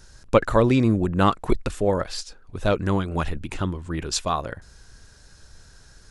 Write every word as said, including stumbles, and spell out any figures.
But Carlini would not quit the forest without knowing what had become of Rita's father.